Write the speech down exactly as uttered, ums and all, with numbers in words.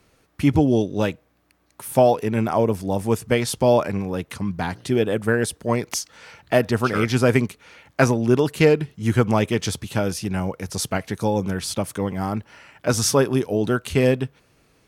people will like fall in and out of love with baseball and like come back to it at various points at different sure. ages. I think as a little kid, you can like it just because, you know, it's a spectacle and there's stuff going on. As a slightly older kid,